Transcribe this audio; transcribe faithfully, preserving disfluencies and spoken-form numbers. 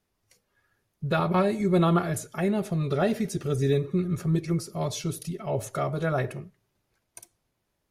Dabei übernahm er als einer von drei Vizepräsidenten im Vermittlungsausschuss die Aufgabe der Leitung.